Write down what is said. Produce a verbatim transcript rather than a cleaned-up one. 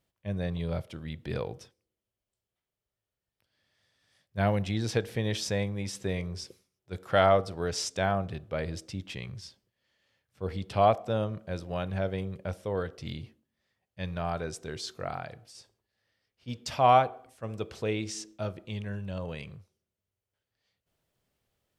and then you have to rebuild. Now, when Jesus had finished saying these things, the crowds were astounded by his teachings, for he taught them as one having authority and not as their scribes. He taught from the place of inner knowing.